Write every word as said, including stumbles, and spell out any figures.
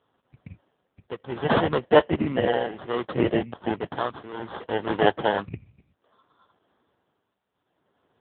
The position of deputy mayor is rotated through the councilors over their term.